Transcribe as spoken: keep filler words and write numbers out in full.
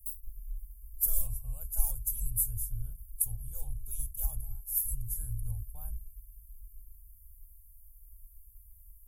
这和照镜子时左右对调的性质有关。